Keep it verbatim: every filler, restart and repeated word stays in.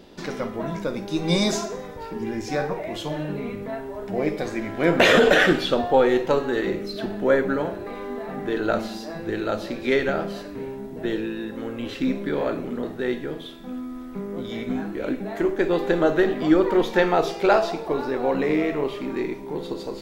Tan bonita, ¿de quién es? Y le decía, no, pues son poetas de mi pueblo. Son poetas de su pueblo, de las, de las higueras, del municipio, algunos de ellos. Y creo que dos temas de él y otros temas clásicos de boleros y de cosas así.